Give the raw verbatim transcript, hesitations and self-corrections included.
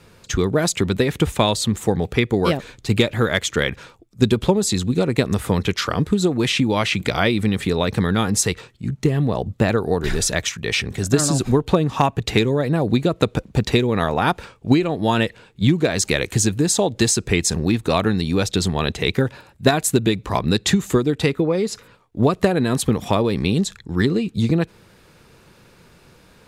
to arrest her, but they have to file some formal paperwork yep. to get her extradited. The diplomacy is we got to get on the phone to Trump, who's a wishy-washy guy, even if you like him or not, and say, you damn well better order this extradition because this is we're playing hot potato right now. We got the p- potato in our lap. We don't want it. You guys get it. Because if this all dissipates and we've got her and the U S doesn't want to take her, that's the big problem. The two further takeaways, what that announcement of Huawei means, really? You're going to